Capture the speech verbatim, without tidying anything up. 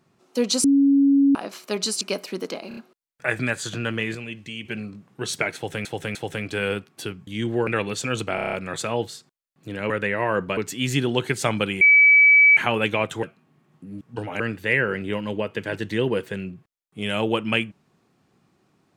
They're just they're just to get through the day. I think that's such an amazingly deep and respectful thing, full thing, full thing to to you warn our listeners about and ourselves, you know, where they are. But it's easy to look at somebody, how they got to where they weren't there, and you don't know what they've had to deal with, and you know what might